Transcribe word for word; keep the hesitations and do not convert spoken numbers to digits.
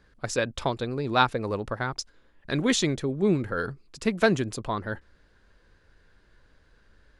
I said tauntingly, laughing a little perhaps, and wishing to wound her, to take vengeance upon her.